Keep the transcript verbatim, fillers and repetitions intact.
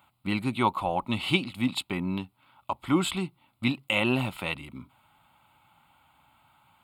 hvilket gjorde kortene helt vildt spændende, og pludselig ville alle have fat i dem.